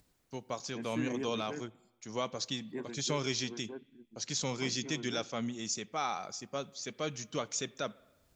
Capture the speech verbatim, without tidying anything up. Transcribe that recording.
pour partir Bien sûr, dormir ils dans la rue, rejettent, tu vois, parce qu'ils ils parce qu'ils sont rejettent, ils rejetés, rejettent parce qu'ils sont parce qu'ils rejetés de la rejettent. famille et c'est pas c'est pas c'est pas du tout acceptable.